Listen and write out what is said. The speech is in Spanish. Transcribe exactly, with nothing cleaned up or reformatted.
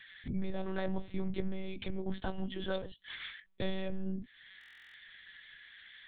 me dan una emoción que me, que me gusta mucho, ¿sabes? Eh,